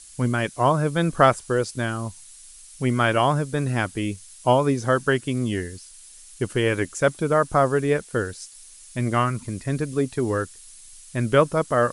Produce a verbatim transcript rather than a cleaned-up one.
We might all have been prosperous now. We might all have been happy all these heartbreaking years if we had accepted our poverty at first and gone contentedly to work and built up our